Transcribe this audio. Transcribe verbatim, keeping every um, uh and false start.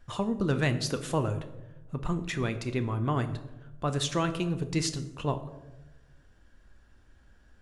Horrible events that followed are punctuated in my mind by the striking of a distant clock.